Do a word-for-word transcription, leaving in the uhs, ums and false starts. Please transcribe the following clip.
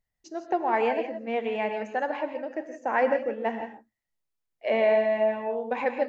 مش نكتة معينة في دماغي يعني، بس أنا باحب نكت الصعايدة كلّها، آآ وباحب